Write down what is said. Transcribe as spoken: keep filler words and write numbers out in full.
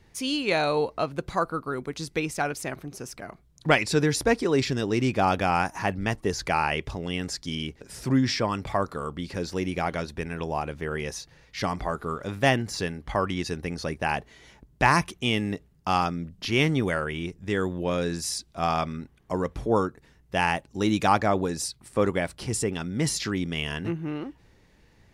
C E O of the Parker Group, which is based out of San Francisco. Right. So there's speculation that Lady Gaga had met this guy, Polanski, through Sean Parker, because Lady Gaga's been at a lot of various Sean Parker events and parties and things like that. Back in um, January, there was um, a report that Lady Gaga was photographed kissing a mystery man. Mm-hmm.